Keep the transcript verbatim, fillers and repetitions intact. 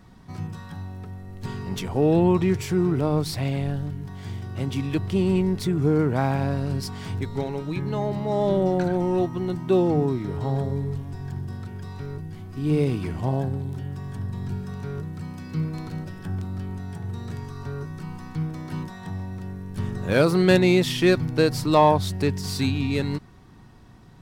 And you hold your true love's hand, and you look into her eyes. You're gonna weep no more, open the door, you're home. Yeah, you're home. There's many a ship that's lost at sea, and